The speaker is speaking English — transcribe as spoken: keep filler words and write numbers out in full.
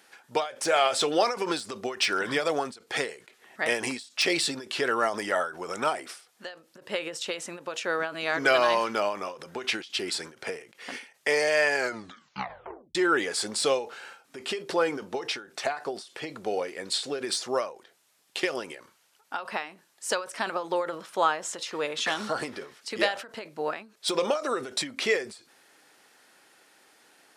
But uh, so one of them is the butcher, and the other one's a pig. Right. And he's chasing the kid around the yard with a knife. The the pig is chasing the butcher around the yard no, with a knife? No, no, no. The butcher's chasing the pig. And serious. And so the kid playing the butcher tackles Pig Boy and slit his throat, killing him. Okay. So it's kind of a Lord of the Flies situation. Kind of. Too yeah. bad for Pig Boy. So the mother of the two kids